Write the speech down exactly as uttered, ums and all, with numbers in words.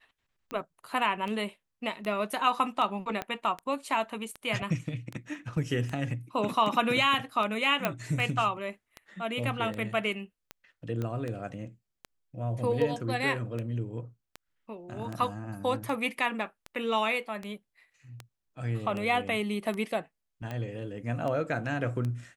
แบบขนาดนั้นเลยเนี่ยเดี๋ยวจะเอาคำตอบของคุณเนี่ยไปตอบพวกชาวทวิสเตียนนะ โอเคได้เลย โหขอขออนุญาตขออนุญาตแบบไปตอบเลยตอน โอเคนี้กำลังเป็นประเด็นประเด็นร้อนเลยเหรออันนี้ว้าวผมถูไม่ได้เล่นทวิตด้วยกแล้วเนี่ยผมก็เลยไม่รู้โหอ่าเขาอ่าโพสต์ทวิตกันแบบเป็นร้อยตอนนี้โอเคขออโอเคนุญาตไปรีทวิตก่อนได้เลยได้เลยงั้นเอาไว้โอกาสหน้าเดี๋ยวคุณ